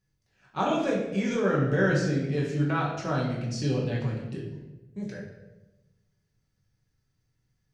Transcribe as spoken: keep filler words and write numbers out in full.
I don't think either are embarrassing if you're not trying to conceal a neck like you did. Okay.